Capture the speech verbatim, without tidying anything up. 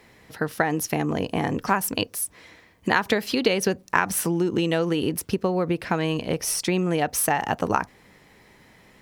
her friends, family, and classmates. And after a few days with absolutely no leads, people were becoming extremely upset at the lack.